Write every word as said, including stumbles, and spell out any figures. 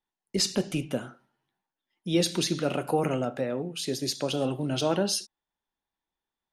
És petita i és possible recórrer-la a peu si es disposa d'algunes hores.